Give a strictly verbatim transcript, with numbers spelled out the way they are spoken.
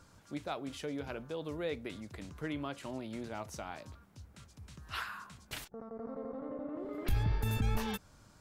we thought we'd show you how to build a rig that you can pretty much only use outside.